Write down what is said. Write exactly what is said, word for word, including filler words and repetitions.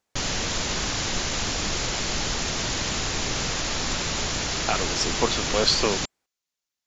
Claro que sí, por supuesto.